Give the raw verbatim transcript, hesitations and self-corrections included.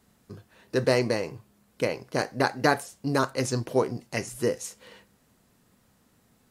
the Bang Bang Gang. That, that, that's not as important as this.